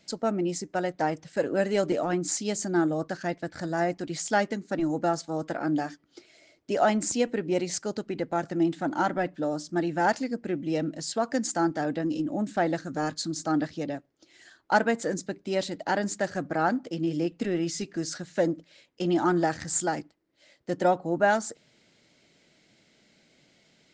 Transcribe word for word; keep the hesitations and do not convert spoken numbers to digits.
Tsoppa munisipaliteit veroordeel die A N C se nalatigheid wat gelei het tot die sluiting van die Hobbas wateraanleg. Die A N C probeer die skuld op die Departement van Arbeid plaas, maar die werklike probleem is swak instandhouding en onveilige werksomstandighede. Arbeidsinspekteurs het ernstig gebrand en elektrorisiko's gevind en die aanleg gesluit. Dit raak Hobbas